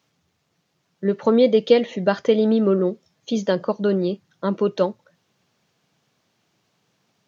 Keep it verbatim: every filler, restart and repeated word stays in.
Le premier desquels fut Barthélemy Molon, fils d'un cordonnier, impotent.